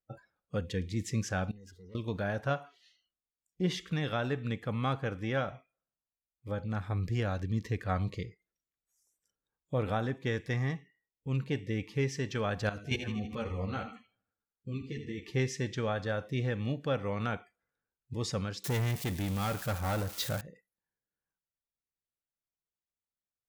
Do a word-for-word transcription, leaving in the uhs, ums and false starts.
اور جگجیت سنگھ صاحب نے اس غزل کو گایا تھا. عشق نے غالب نکما کر دیا ورنہ ہم بھی آدمی تھے کام کے. اور غالب کہتے ہیں ان کے دیکھے سے جو آ جاتی ہے منہ پر رونق، ان کے دیکھے سے جو آ جاتی ہے منہ پر رونق، وہ سمجھتے ہیں کہ بیمار کا حال اچھا ہے.